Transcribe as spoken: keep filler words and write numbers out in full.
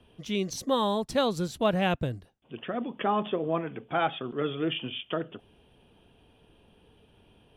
Gene Small tells us what happened. The Tribal Council wanted to pass a resolution to start the